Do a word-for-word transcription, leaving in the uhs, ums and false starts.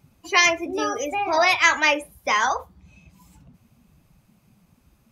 trying to do is pull it out myself.